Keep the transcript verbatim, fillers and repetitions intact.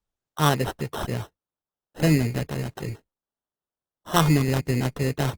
aavistuksia, hengenvetoja, hahmon läpinäkyy tahto